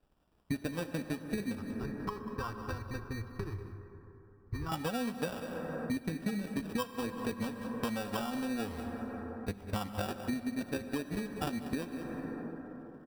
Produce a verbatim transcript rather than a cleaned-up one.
You can listen to cities like Berkshire Transmission City. Beyond all of that, you can tune into shortwave signals from around the world. It's compact, easy to take with you, and